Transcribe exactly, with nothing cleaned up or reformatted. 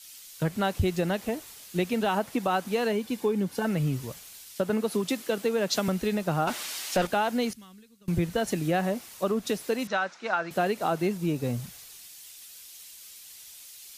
घटना खेदजनक है, लेकिन राहत की बात यह रही कि कोई नुकसान नहीं हुआ। सदन को सूचित करते हुए रक्षा मंत्री ने कहा, सरकार ने इस मामले को गंभीरता से लिया है और उच्च स्तरीय जांच के आधिकारिक आदेश दिए गए हैं।